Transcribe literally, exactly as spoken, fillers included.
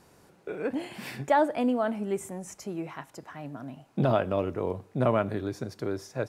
Does anyone who listens to you have to pay money? No, not at all. No one who listens to us has